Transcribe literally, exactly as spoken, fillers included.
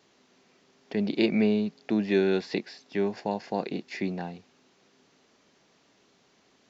twenty eight May two zero zero six zero four four eight three nine